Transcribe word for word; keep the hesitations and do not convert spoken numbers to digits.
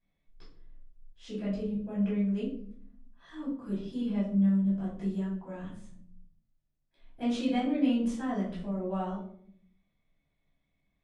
she continued wonderingly. How could he have known about the young grass? And she then remained silent for a while.